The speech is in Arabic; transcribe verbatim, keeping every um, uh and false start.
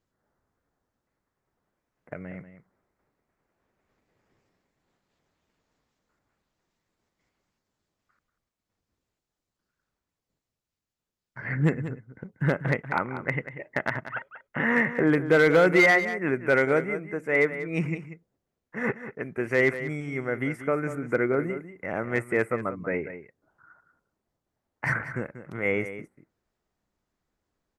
تمام. يا عم، للدرجة دي يعني؟ للدرجة دي انت شايفني؟ انت شايفني مفيش خالص للدرجة دي يا عم؟ السياسة النقدية. ماشي.